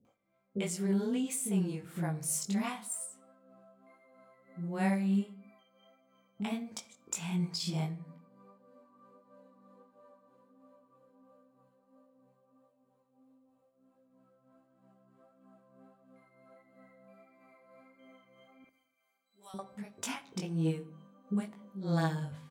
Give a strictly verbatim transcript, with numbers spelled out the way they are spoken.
is releasing you from stress, worry, and tension. While protecting you with love.